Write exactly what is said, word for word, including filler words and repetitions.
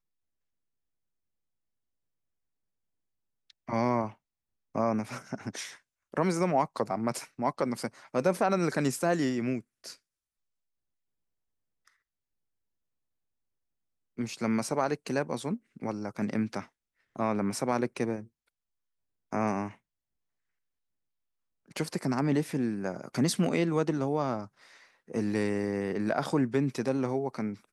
اه اه انا ف... رامز ده معقد عامة، معقد نفسيا. هو ده فعلا اللي كان يستاهل يموت. مش لما ساب عليك كلاب اظن، ولا كان امتى؟ اه لما ساب عليك كلاب. اه اه. شفت كان عامل ايه في ال... كان اسمه ايه الواد اللي هو اللي, اللي اخو البنت ده، اللي هو كان